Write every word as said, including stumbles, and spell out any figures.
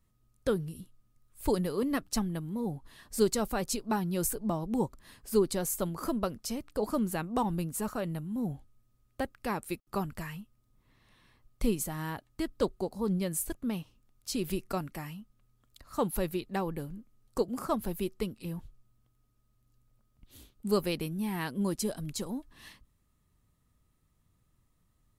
Tôi nghĩ, phụ nữ nằm trong nấm mồ, dù cho phải chịu bao nhiêu sự bó buộc, dù cho sống không bằng chết cũng không dám bỏ mình ra khỏi nấm mồ. Tất cả vì con cái. Thì ra tiếp tục cuộc hôn nhân sứt mẻ chỉ vì con cái. Không phải vì đau đớn, cũng không phải vì tình yêu. Vừa về đến nhà ngồi chưa ấm chỗ